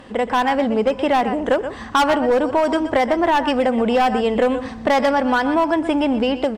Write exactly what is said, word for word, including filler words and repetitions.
என்ற கனவில் மிதக்கிறார் என்றும் அவர் ஒருபோதும் பிரதமராகிவிட முடியாது என்றும் பிரதமர் மன்மோகன் சிங்கின் வீட்டு